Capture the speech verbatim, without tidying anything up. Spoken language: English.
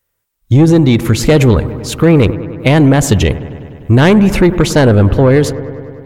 Use Indeed for scheduling, screening, and messaging. ninety-three percent of employers